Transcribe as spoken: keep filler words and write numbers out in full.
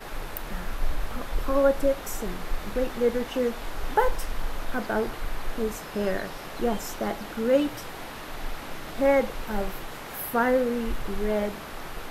uh, politics and great literature, but about his hair. Yes, that great head of fiery red